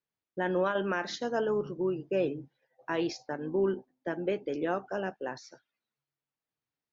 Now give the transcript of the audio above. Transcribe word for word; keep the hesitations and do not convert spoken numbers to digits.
L'anual Marxa de l'Orgull Gai a Istanbul també té lloc a la plaça.